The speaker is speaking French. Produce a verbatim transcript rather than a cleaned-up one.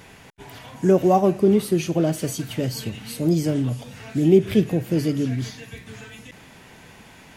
Le roi reconnut ce jour-là sa situation, son isolement, le mépris qu'on faisait de lui.